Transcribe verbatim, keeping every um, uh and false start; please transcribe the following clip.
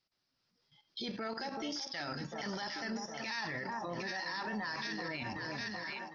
He broke up these stones and left them scattered over the Abenaki land.